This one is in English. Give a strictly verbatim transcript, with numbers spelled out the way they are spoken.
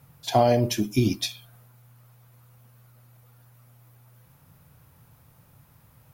Time to eat.